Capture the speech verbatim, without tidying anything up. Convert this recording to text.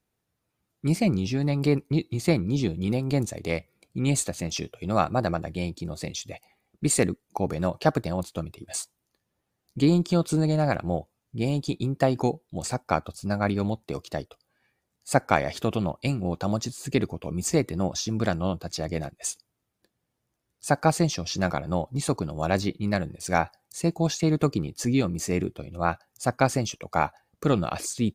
にせんにじゅうねん現、にせんにじゅうにねん現在で、イニエスタ選手というのはまだまだ現役の選手で、ヴィッセル神戸のキャプテンを務めています。現役を続けながらも、現役引退後もサッカーとつながりを持っておきたいと、サッカーや人との縁を保ち続けることを見据えての新ブランドの立ち上げなんです。サッカー選手をしながらの二足のわらじになるんですが、成功している時に次を見据えるというのは、サッカー選手とかプロのアスリー